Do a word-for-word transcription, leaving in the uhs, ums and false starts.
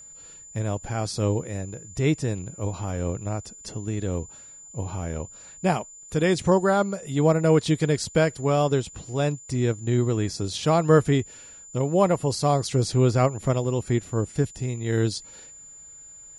in El Paso and Dayton, Ohio, not Toledo, Ohio. Now, today's program, you want to know what you can expect? Well, there's plenty of new releases. Sean Murphy, the wonderful songstress who was out in front of Little Feat for fifteen years,